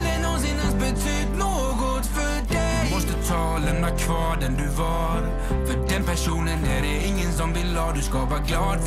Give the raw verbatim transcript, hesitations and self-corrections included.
Någonsin betytt något för dig. Måste ta, lämna kvar den du var. För den personen är det ingen som vill ha. Du ska vara glad.